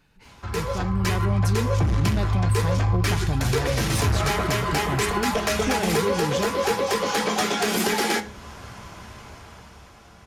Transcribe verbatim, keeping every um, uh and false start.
Comme nous l'avons dit, nous mettons fin au partenariat homosexuel préconstruit sur un réseau déjà